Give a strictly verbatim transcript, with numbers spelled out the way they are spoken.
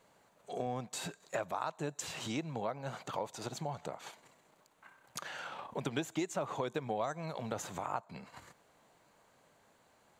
Und er wartet jeden Morgen darauf, dass er das machen darf. Und um das geht es auch heute Morgen, um das Warten.